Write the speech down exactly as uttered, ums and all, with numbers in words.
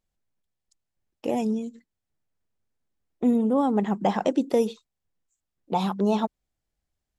Kiểu là như ừ, đúng rồi, mình học đại học ép pê tê, đại học nha, không